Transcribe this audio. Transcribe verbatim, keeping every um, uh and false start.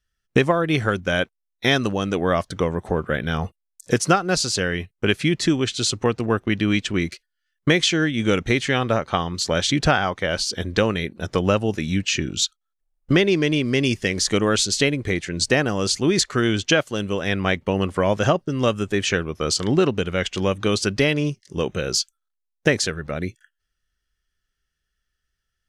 They've already heard that, and the one that we're off to go record right now. It's not necessary, but if you too wish to support the work we do each week, make sure you go to patreon.com slash Utah Outcasts and donate at the level that you choose. Many, many, many thanks go to our sustaining patrons, Dan Ellis, Luis Cruz, Jeff Linville, and Mike Bowman for all the help and love that they've shared with us, and a little bit of extra love goes to Danny Lopez. Thanks, everybody.